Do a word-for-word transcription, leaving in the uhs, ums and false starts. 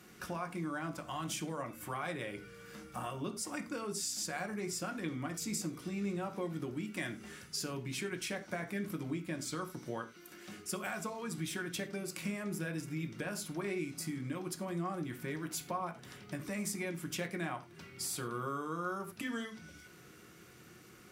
clocking around to onshore on Friday. Uh, looks like though Saturday, Sunday, we might see some cleaning up over the weekend. So be sure to check back in for the weekend surf report. So as always, be sure to check those cams. That is the best way to know what's going on in your favorite spot. And thanks again for checking out Surf Guru.